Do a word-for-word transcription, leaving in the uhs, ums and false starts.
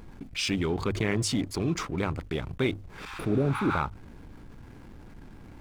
石油和天然气总储量的两倍，储量巨大。